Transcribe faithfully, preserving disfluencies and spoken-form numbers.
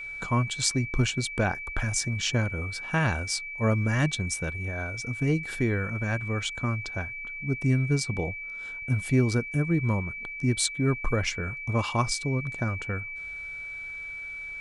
consciously pushes back passing shadows has, or imagines that he has, a vague fear of adverse contact with the invisible, and feels at every moment the obscure pressure of a hostile encounter